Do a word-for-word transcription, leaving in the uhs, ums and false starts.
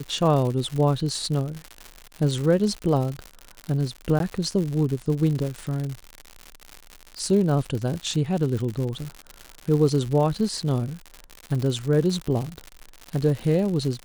a child as white as snow, as red as blood, and as black as the wood of the window frame. Soon after that she had a little daughter, who was as white as snow, and as red as blood, and her hair was as